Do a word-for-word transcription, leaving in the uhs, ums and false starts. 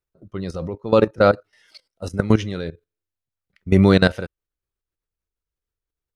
úplně zablokovali trať a znemožnili mimo jiné